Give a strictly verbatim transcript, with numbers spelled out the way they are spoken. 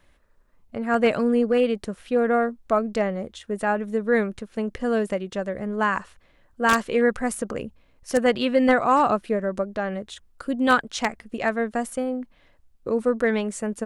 and how they only waited till Fyodor Bogdanich was out of the room to fling pillows at each other and laugh, laugh irrepressibly, so that even their awe of Fyodor Bogdanich could not check the effervescing, overbrimming sense